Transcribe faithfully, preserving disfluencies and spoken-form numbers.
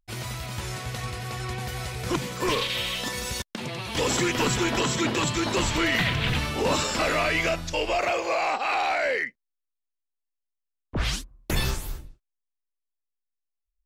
どすくいどすくいどすくいどすくいどすくい、笑いが止まらんわ。